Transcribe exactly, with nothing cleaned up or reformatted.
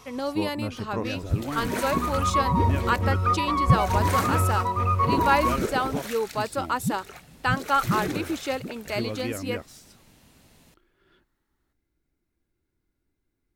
णवी आनी धावी हांचोय पोर्शन आतां चेंज जावपाचो आसा, रिवायज जावन येवपाचो आसा, तांकां आर्टिफिशियल इंटेलिजन्स